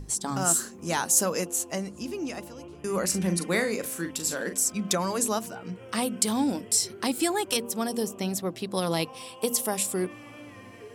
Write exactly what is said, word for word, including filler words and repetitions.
Stones. Ugh, yeah, so it's, and even you, I feel like you are sometimes wary of fruit desserts. You don't always love them. I don't. I feel like it's one of those things where people are like, it's fresh fruit.